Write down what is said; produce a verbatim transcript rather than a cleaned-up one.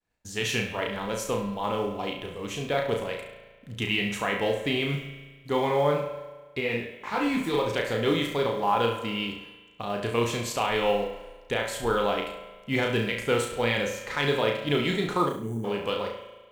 position right now. That's the mono white devotion deck with like Gideon tribal theme going on. And how do you feel about this deck? 'Cause I know you've played a lot of the uh, devotion style decks where like you have the Nykthos plan as kind of like, you know, you can curve it normally, but like